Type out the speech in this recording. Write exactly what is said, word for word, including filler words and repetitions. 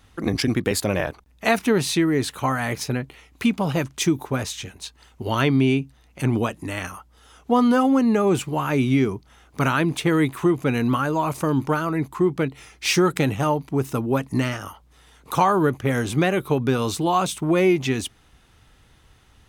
and shouldn't be based on an ad. After a serious car accident, people have two questions. Why me and what now? Well, no one knows why you, but I'm Terry Crouppen, and my law firm Brown and Crouppen sure can help with the what now. Car repairs, medical bills, lost wages.